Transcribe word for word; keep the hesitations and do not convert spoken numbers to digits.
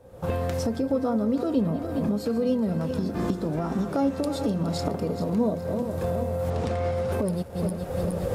先ほどあの緑のモスグリーンのような糸はにかい通していましたけれども、これに